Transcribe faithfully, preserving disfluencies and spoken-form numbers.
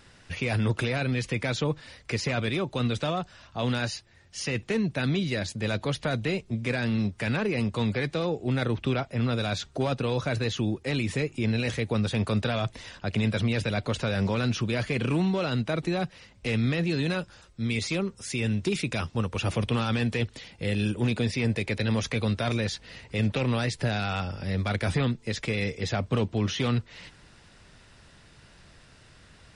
energía nuclear en este caso, que se averió cuando estaba a unas setenta millas de la costa de Gran Canaria, en concreto una ruptura en una de las cuatro hojas de su hélice y en el eje cuando se encontraba a quinientas millas de la costa de Angola en su viaje rumbo a la Antártida en medio de una misión científica. Bueno, pues afortunadamente el único incidente que tenemos que contarles en torno a esta embarcación es que esa propulsión